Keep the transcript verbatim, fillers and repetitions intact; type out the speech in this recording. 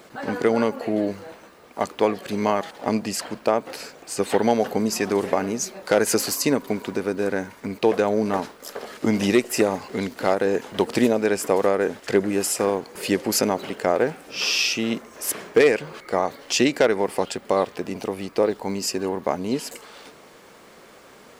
Împreună cu actualul primar am discutat să formăm o comisie de urbanism care să susțină punctul de vedere întotdeauna în direcția în care doctrina de restaurare trebuie să fie pusă în aplicare și sper ca cei care vor face parte dintr-o viitoare comisie de urbanism